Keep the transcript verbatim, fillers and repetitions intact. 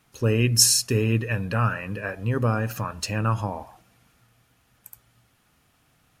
Played, stayed and dined at nearby Fontana Hall.